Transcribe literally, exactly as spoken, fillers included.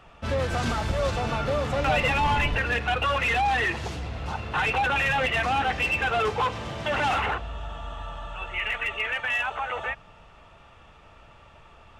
San Mateo, San Mateo, San Mateo. Ya van a interceptar dos unidades. Ahí va a salir a Villanueva, la clínica Salucó. No, ciérreme, ciérreme, a Palopé.